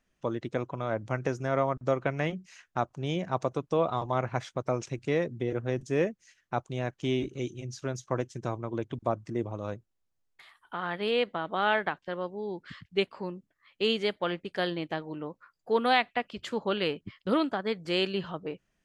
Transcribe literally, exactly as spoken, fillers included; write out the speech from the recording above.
Political কোনো advantage নেওয়ার আমার দরকার নাই। আপনি আপাতত আমার হাসপাতাল থেকে বের হয়ে যে আপনি আর কি এই ইন্স্যুরেন্স ফ্রডের চিন্তা ভাবনাগুলো একটু বাদ দিলেই ভালো হয়। আরে বাবা ডাক্তারবাবু, দেখুন এই যে পলিটিক্যাল নেতাগুলো, কোনো একটা কিছু হলে ধরুন তাদের জেলই হবে,